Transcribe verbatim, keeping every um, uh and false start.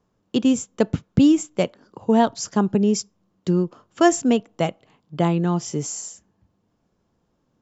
It is the piece that helps companies to first make that diagnosis